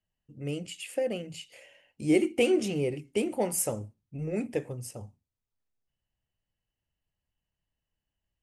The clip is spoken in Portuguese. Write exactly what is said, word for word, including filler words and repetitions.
mente diferente. E ele tem dinheiro, ele tem condição, muita condição.